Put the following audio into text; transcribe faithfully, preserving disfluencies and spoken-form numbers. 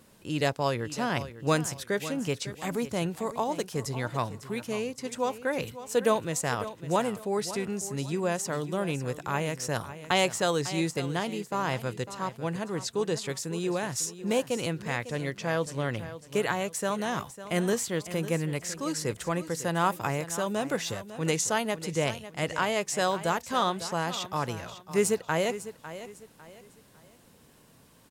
Eat Up All Your Time. One subscription gets you everything for all the kids in your home, pre-K to twelfth grade. So don't miss out. One in four students in the U S are learning with I X L. I X L is used in ninety-five of the top one hundred school districts in the U S. Make an impact on your child's learning. Get I X L now. And listeners can get an exclusive twenty percent off I X L membership when they sign up today at I X L dot com slash audio. Visit I X L.